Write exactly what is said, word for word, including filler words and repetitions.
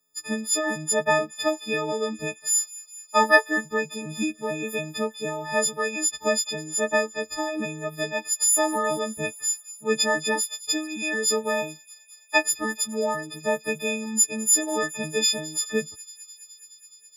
Concerns about Tokyo Olympics. A record-breaking heat wave in Tokyo has raised questions about the timing of the next Summer Olympics, which are just two years away. Experts warned that the Games in similar conditions could